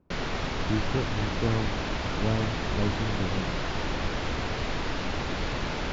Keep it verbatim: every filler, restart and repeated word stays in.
He put himself well facing the wind.